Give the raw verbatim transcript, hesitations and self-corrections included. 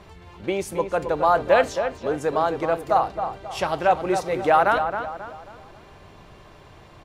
बीस मुकदमा दर्ज, मुल्जिमान गिरफ्तार। शाहदरा पुलिस ने ग्यारह